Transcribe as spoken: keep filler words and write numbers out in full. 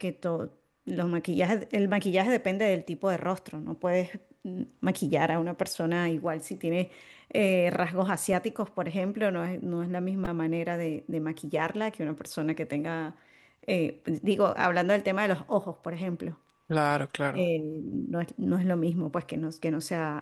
que to- los maquillajes, el maquillaje depende del tipo de rostro. No puedes mm, maquillar a una persona igual si tiene eh, rasgos asiáticos, por ejemplo, no es, no es la misma manera de, de maquillarla que una persona que tenga, eh, digo, hablando del tema de los ojos, por ejemplo. Claro, claro. Eh, no es, no es lo mismo, pues que no, que no sea